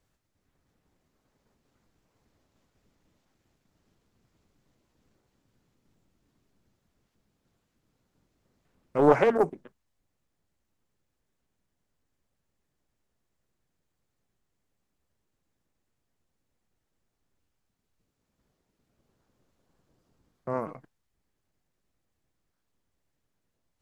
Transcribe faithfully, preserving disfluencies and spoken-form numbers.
هو حلو. اه